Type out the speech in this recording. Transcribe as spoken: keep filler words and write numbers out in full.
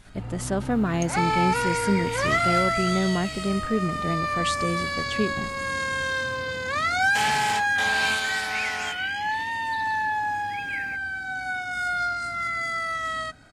If the sulfamycin gains the ascendancy, there will be no marked improvement during the first days of the treatment.